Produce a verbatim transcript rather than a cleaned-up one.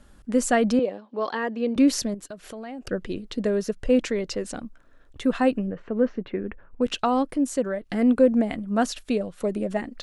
This idea will add the inducements of philanthropy to those of patriotism, to heighten the solicitude which all considerate and good men must feel for the event.